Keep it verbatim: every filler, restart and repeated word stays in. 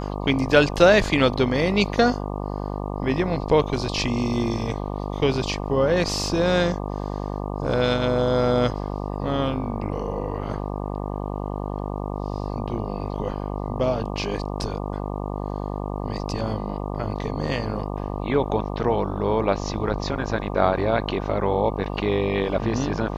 quindi dal tre fino a domenica. Vediamo un po' cosa ci cosa ci può essere. Uh, allora, dunque, budget, mettiamo anche meno. Io controllo l'assicurazione sanitaria che farò, perché la festa di San